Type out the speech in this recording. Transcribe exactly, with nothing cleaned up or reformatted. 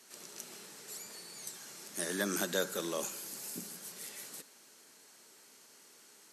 اعلم هداك الله.